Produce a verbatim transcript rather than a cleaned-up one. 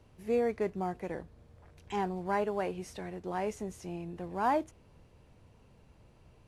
very good marketer. And right away he started licensing the rights